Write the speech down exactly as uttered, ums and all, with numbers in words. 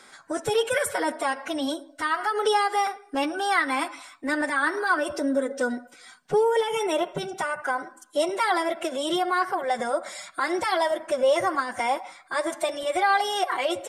உத்தரிக்கிற ஸ்தலத்து அக்னி தாங்க முடியாத மென்மையான நமது ஆன்மாவை துன்புறுத்தும். பூவுலக நெருப்பின் தாக்கம் எந்த அளவிற்கு வீரியமாக உள்ளதோ அந்த அளவிற்கு வேகமாக அது தன் எதிராளியை அழித்து